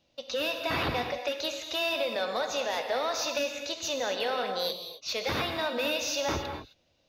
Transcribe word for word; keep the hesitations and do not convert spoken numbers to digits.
形態学的スケールの文字は動詞です。基地のように主題の名詞は